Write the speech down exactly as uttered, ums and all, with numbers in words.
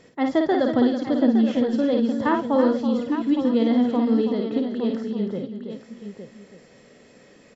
I settled the political conditions so that his tough policies, which we together have formulated, could be executed.